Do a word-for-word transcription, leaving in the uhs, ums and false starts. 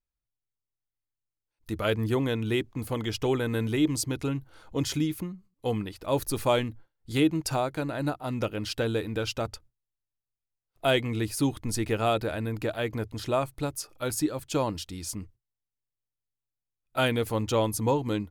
Die beiden Jungen lebten von gestohlenen Lebensmitteln und schliefen, um nicht aufzufallen, jeden Tag an einer anderen Stelle in der Stadt. Eigentlich suchten sie gerade einen geeigneten Schlafplatz, als sie auf John stießen. Eine von Johns Murmeln